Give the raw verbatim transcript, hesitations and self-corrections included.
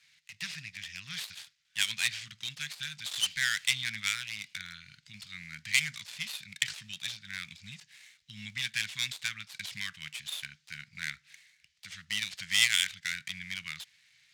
En dat vind ik dus heel lastig. Ja, want even voor de context, hè. Dus, dus per één januari uh, komt er een uh, dringend advies, een echt verbod is het inderdaad nog niet, om mobiele telefoons, tablets en smartwatches uh, te, nou ja, te verbieden of te weren eigenlijk in de middelbare school.